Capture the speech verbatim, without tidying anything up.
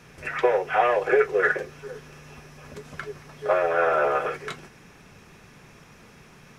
It's called Heil Hitler. Uh,